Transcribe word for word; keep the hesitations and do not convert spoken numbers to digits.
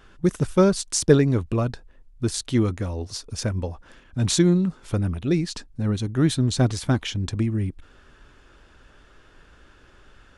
With the first spilling of blood, the skua gulls assemble, and soon, for them at least, there is a gruesome satisfaction to be reaped.